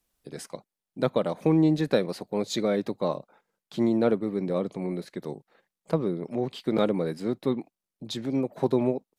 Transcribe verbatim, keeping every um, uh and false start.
ですか。だから本人自体はそこの違いとか気になる部分ではあると思うんですけど、多分大きくなるまでずっと自分の子供